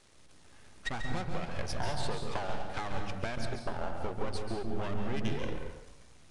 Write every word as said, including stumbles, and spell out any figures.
Trifecta has also called college basketball for Westwood One Radio.